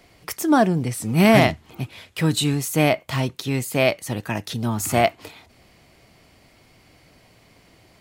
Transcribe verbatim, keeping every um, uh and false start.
いくつもあるんですね。はい、居住性、耐久性、それから機能性。